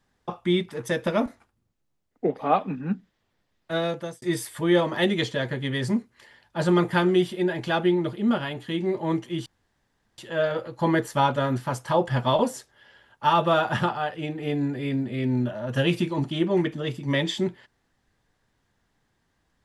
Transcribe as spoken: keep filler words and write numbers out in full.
Upbeat et cetera. Oha, mhm. Äh, das ist früher um einiges stärker gewesen. Also man kann mich in ein Clubbing noch immer reinkriegen und ich äh, komme zwar dann fast taub heraus, aber äh, in, in, in, in äh, der richtigen Umgebung mit den richtigen Menschen